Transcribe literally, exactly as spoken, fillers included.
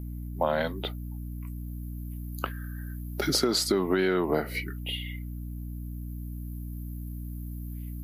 mind. This is the real refuge.